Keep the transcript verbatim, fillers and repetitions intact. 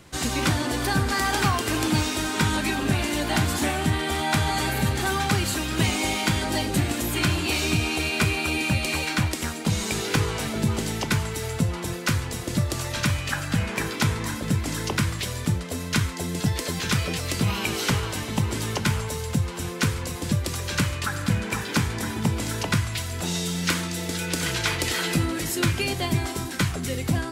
Did it come?